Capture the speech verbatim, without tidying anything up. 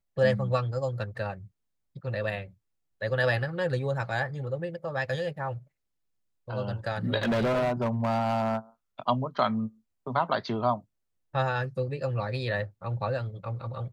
Tôi đang phân vân ở con kền kền với con đại bàng. Tại con đại bàng nó nó là vua thật rồi á, nhưng mà tôi không biết nó có ba cao nhất hay không. Còn con kền Ờ, kền thì để, để tôi dùng ờ, ông muốn chọn phương pháp loại trừ không? thôi, thôi tôi biết ông loại cái gì rồi, ông khỏi cần ông ông ông